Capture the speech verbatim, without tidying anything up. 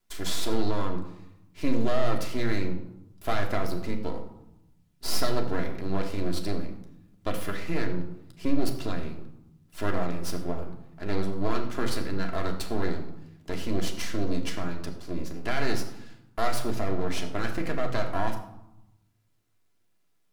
for so long. He loved hearing five thousand people celebrate in what he was doing. But for him, he was playing for an audience of one. And there was one person in that auditorium that he was truly trying to please. And that is us with our worship. And I think about that often.